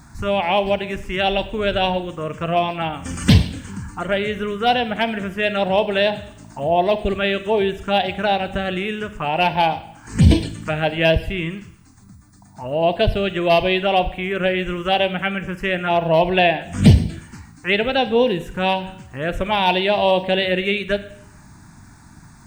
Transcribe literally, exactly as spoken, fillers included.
soo caawa dhageystayaal kuweeda ah ugu door karoona ra'iisul wasaare Maxamed Xuseen Rooble oo la kulmay qoyska Ikraan Tahliil Faaraxa Fahad Yaasiin oo ka soo jawaabay dalabkii ra'iisul wasaare Maxamed Xuseen Rooble ciidamada booliska ee Soomaaliya oo kala eriyay dad